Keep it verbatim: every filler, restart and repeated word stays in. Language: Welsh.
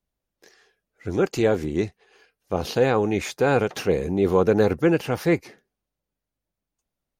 Rhyngor ti a fi, falle awn eistedd ar y trên i fod yn erbyn y traffig.